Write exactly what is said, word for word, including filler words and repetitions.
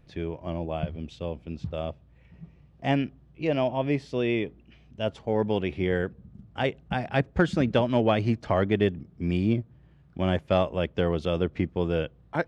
to unalive himself and stuff. And, you know, obviously that's horrible to hear. I, I, I personally don't know why he targeted me when I felt like there was other people that I,